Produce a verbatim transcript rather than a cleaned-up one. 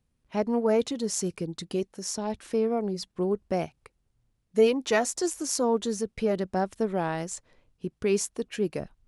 Hadden waited a second to get the sight fair on his broad back. Then, just as the soldiers appeared above the rise, he pressed the trigger.